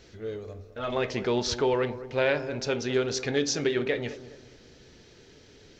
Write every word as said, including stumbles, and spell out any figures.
Agree with him. An unlikely goal-scoring player in terms of Jonas Knudsen, but you were getting your